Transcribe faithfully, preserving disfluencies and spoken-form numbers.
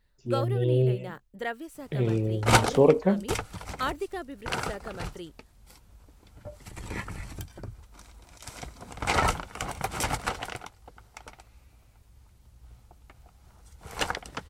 గౌరవనీయులైన ద్రవ్యశాఖ మంత్రి అనిల్ అమీర్, ఆర్థికాభివృద్ధి శాఖ మంత్రి